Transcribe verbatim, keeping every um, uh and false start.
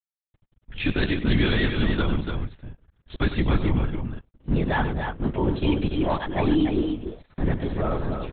Читатель невероятное удовольствие. Спасибо огромное. Недавно в пути письмо от Наиви. Она прислала